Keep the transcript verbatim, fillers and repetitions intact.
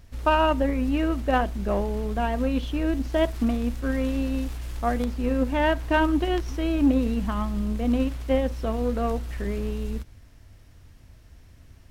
Father, you've got gold, I wish you'd set me free. Or as you have come to see me hung beneath this old oak tree.